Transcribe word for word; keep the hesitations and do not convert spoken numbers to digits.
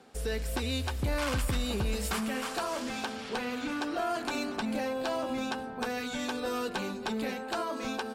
Sexy, can't resist. You can't call me when you log in. You can't call me when you log in. You can't call me